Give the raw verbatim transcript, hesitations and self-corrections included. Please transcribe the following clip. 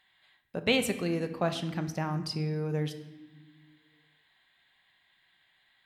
But basically, the question comes down to there's